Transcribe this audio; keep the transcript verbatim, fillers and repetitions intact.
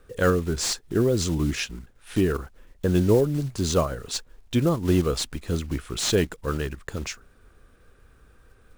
Avarice, irresolution, fear, and inordinate desires do not leave us because we forsake our native country.